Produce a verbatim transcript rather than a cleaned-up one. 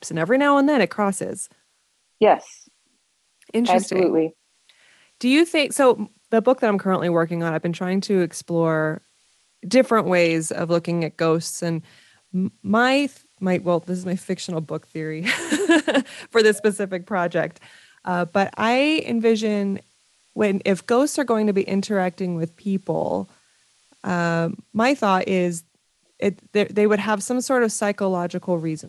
and every now and then it crosses. Yes. Interesting. Absolutely. Do you think, so the book that I'm currently working on, I've been trying to explore different ways of looking at ghosts, and my, my, well, this is my fictional book theory for this specific project. Uh, but I envision when, if ghosts are going to be interacting with people, um, my thought is it, they, they would have some sort of psychological reason